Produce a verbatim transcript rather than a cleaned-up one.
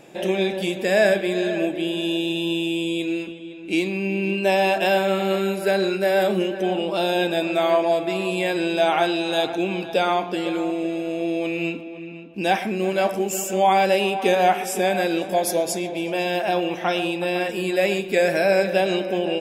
الكتاب المبين إنا أنزلناه قرآنا عربيا لعلكم تعقلون نحن نقص عليك أحسن القصص بما أوحينا إليك هذا القرآن